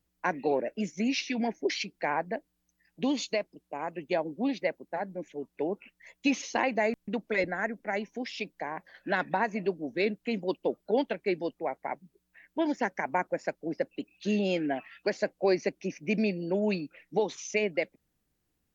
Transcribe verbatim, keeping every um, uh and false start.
Agora, existe uma fuxicada dos deputados, de alguns deputados, não sou todos, que sai daí do plenário para ir fuxicar na base do governo quem votou contra, quem votou a favor. Vamos acabar com essa coisa pequena, com essa coisa que diminui você, deputado,